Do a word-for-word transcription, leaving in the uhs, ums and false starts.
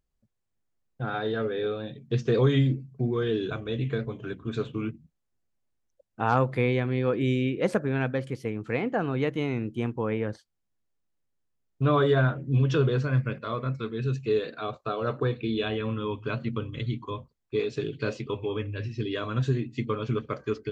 Ah, ya veo. eh. Este, hoy jugó el América contra el Cruz Azul. Ah, ok, amigo. ¿Y es la primera vez que se enfrentan o ya tienen tiempo ellos? No, ya muchas veces han enfrentado tantas veces que hasta ahora puede que ya haya un nuevo clásico en México, que es el clásico joven, así se le llama. No sé si, si conoces los partidos